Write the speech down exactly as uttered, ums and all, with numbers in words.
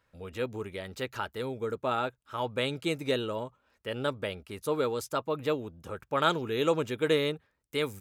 म्हज्या भुरग्याचें खातें उगडपाक हांव बँकेंत गेल्लों तेन्ना बँकेचो वेवस्थापक ज्या उद्धटपणान उलयलो म्हजेकडेन तें